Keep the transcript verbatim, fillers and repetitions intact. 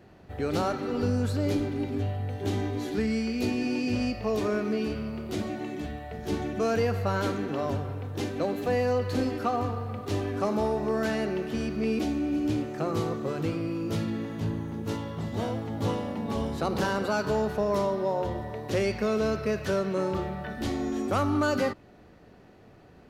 You're not losing sleep over me, but if I'm wrong, don't fail to call. Come over and keep me company. Sometimes I go for a walk, take a look at the moon, strum my guitar.